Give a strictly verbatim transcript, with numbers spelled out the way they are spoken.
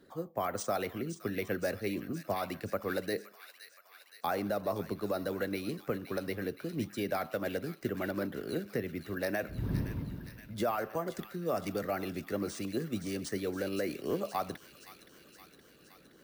பாடசாலைகளில் பிள்ளைகள் வருகையும் பாதிக்கப்பட்டுள்ளது. ஐந்தாம் வகுப்புக்கு வந்தவுடனேயே பெண் குழந்தைகளுக்கு நிச்சயதார்த்தம் அல்லது திருமணம் என்று தெரிவித்துள்ளனர். யாழ்ப்பாணத்திற்கு அதிபர் ரணில் விக்ரமசிங்கே விஜயம் செய்ய உள்ள நிலையில் அதற்கு